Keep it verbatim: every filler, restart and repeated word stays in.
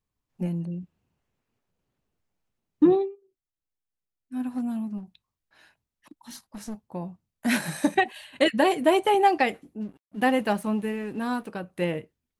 年齢。うん。なるほどなるほど。そっかそっかそっか。え、だい大体なんか、ん、誰と遊んでるなとかって